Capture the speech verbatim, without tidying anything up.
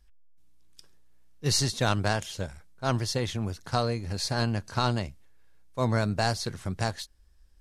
This is John Batchelor. Conversation with colleague Hassan Haqqani, former ambassador from Pakistan.